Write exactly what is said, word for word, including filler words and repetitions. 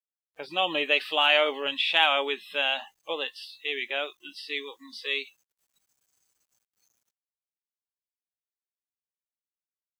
Because normally they fly over and shower with uh, bullets. Here we go. Let's see what we can see.